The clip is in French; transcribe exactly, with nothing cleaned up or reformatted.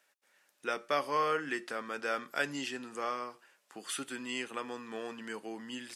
La parole est à Madame Annie Genevard, pour soutenir l'amendement numéro mille